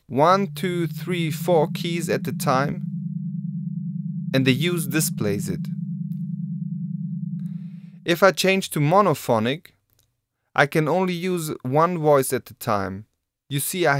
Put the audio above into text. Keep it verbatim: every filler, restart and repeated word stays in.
one, two, three, four keys at a time, and the use displays it. If I change to monophonic, I can only use one voice at a time. You see, I